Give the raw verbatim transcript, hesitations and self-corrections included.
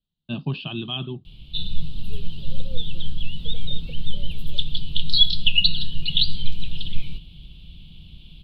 نخش على اللي بعده.